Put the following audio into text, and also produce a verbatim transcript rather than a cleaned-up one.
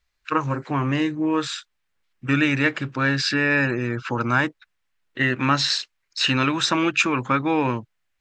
Para jugar con amigos, yo le diría que puede ser eh, Fortnite. Eh, más, si no le gusta mucho el juego,